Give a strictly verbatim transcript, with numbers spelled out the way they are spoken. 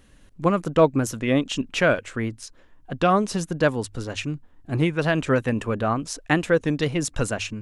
One of the dogmas of the ancient church reads, "A dance is the devil's possession, and he that entereth into a dance entereth into his possession."